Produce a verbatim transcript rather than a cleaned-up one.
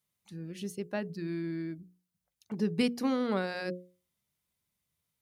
de je sais pas, de, de béton euh,